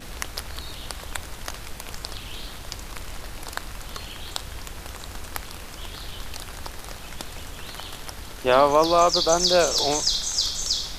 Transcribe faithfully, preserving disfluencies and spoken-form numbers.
Ya vallahi abi ben de o